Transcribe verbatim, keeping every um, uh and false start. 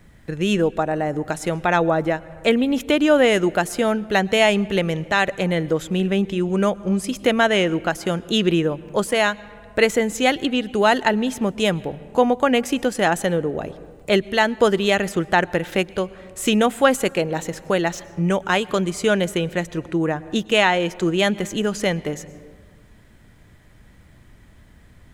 Perdido para la educación paraguaya, el Ministerio de Educación plantea implementar en el dos mil veintiuno un sistema de educación híbrido, o sea, presencial y virtual al mismo tiempo, como con éxito se hace en Uruguay. El plan podría resultar perfecto si no fuese que en las escuelas no hay condiciones de infraestructura y que a estudiantes y docentes